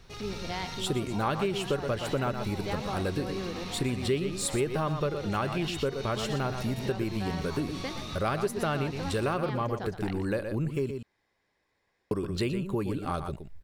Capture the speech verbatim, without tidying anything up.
ஸ்ரீ நாகேஸ்வர் பார்ஷ்வநாத் தீர்த்தம் அல்லது ஸ்ரீ ஜெயின் ஸ்வேதாம்பர் நாகேஸ்வர் பார்ஷ்வநாத் தீர்த்த பேதி என்பது ராஜஸ்தானின் ஜலாவர் மாவட்டத்தில் உள்ள உன்ஹேல் ஒரு ஜெயின் கோயில் ஆகும்.